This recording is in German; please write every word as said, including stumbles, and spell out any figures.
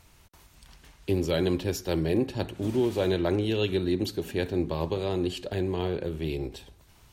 In seinem Testament hat Udo seine langjährige Lebensgefährtin Barbara nicht einmal erwähnt.